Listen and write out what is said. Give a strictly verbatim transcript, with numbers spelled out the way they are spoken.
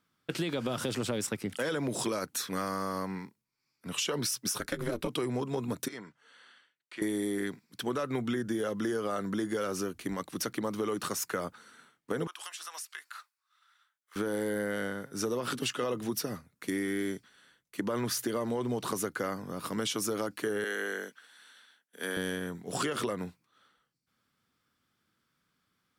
את ליגה באחרי שלושה משחקים. אלה מוחלט. אני חושב שהמשחקי גביע הטוטו היו מאוד מאוד מתאים, כי התמודדנו בלי דיה, בלי איראן, בלי גלאזר, הקבוצה כמעט ולא התחזקה, והיינו בטוחים שזה מספיק. וזה הדבר הכי טוב שקרה לקבוצה, כי קיבלנו סתירה מאוד מאוד חזקה, והחמש הזה רק אה, אה, הוכיח לנו